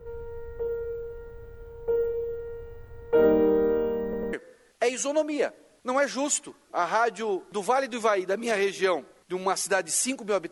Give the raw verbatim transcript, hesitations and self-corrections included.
É isonomia, não é justo. A rádio do Vale do Ivaí, da minha região, de uma cidade de cinco mil habitantes,